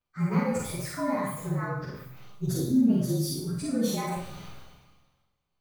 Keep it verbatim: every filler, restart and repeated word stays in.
A nawet przedszkole astronautów, gdzie inne dzieci uczyły się